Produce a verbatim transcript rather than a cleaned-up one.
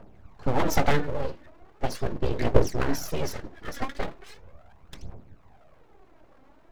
Coincidentally, this would be Debbie's last season as a coach.